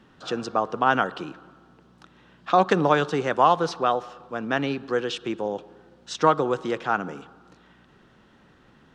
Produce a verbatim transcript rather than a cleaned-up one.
Questions about the monarchy. How can loyalty have all this wealth when many British people struggle with the economy?